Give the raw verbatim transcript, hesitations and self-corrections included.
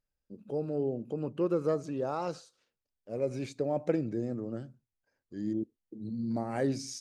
Como, como todas as I As, elas estão aprendendo, né? E, mas